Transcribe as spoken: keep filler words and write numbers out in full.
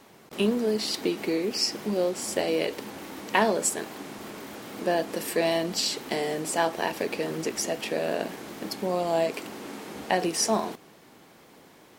English speakers will say it Allison, but the French and South Africans, et cetera, it's more like Alison.